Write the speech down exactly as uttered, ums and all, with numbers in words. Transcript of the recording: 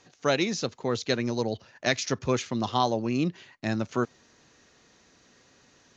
Freddy's, of course, getting a little extra push from the Halloween and the first